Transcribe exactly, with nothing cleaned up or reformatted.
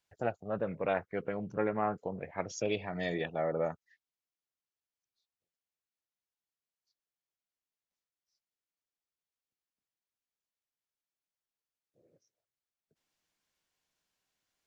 Esta es la segunda temporada, es que yo tengo un problema con dejar series a medias, la verdad.